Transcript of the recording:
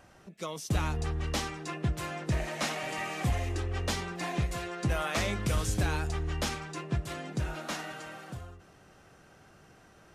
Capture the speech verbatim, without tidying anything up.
Gon' stop. No, I ain't gon' stop.